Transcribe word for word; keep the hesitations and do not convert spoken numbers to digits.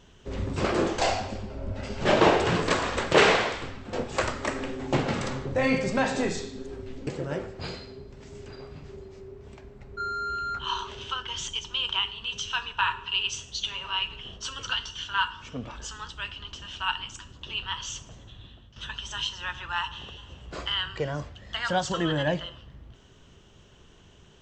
Dave, there's messages. Okay, mate. Oh, Fergus, it's me again. You need to phone me back, please, straight away. Someone's got into the flat. Come back. Someone's broken into the flat and it's a complete mess. Frankie's ashes are everywhere. Um, okay, now. So that's what they were, eh?